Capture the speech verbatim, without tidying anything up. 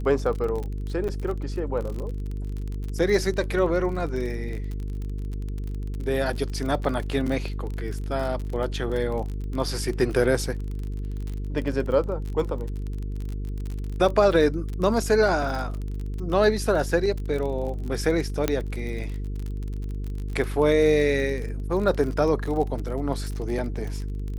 Vergüenza, pero series creo que sí hay buenas, ¿no? Series, ahorita quiero ver una de de Ayotzinapa aquí en México, que está por H B O. No sé si te interese. ¿De qué se trata? Cuéntame. Está padre. No me sé la... No he visto la serie, pero me sé la historia que... Que fue... Fue un atentado que hubo contra unos estudiantes.